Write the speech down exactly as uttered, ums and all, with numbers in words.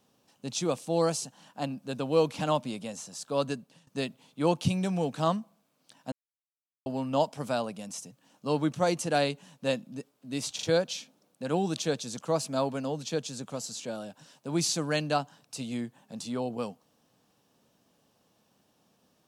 that you are for us and that the world cannot be against us. God, that, that your kingdom will come and will not prevail against it. Lord, we pray today that th- this church, that all the churches across Melbourne, all the churches across Australia, that we surrender to you and to your will.